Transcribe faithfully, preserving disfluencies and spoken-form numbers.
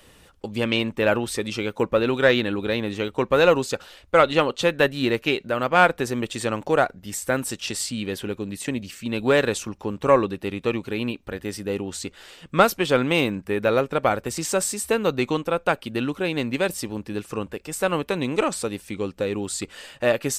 Ovviamente la Russia dice che è colpa dell'Ucraina e l'Ucraina dice che è colpa della Russia, però diciamo c'è da dire che da una parte sembra ci siano ancora distanze eccessive sulle condizioni di fine guerra e sul controllo dei territori ucraini pretesi dai russi, ma specialmente dall'altra parte si sta assistendo a dei contrattacchi dell'Ucraina in diversi punti del fronte che stanno mettendo in grossa difficoltà i russi, eh, che